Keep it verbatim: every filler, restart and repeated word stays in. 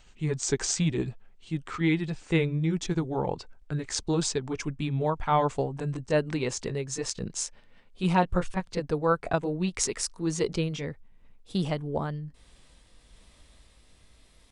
He had succeeded. He had created a thing new to the world, an explosive which would be more powerful than the deadliest in existence. He had perfected the work of a week's exquisite danger. He had won.